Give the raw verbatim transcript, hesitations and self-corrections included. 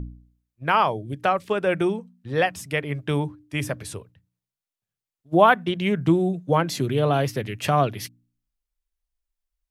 Now, without further ado, let's get into this episode. What did you do once you realized that your child is